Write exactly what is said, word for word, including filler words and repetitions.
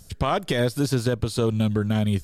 podcast. This is episode number ninety-three.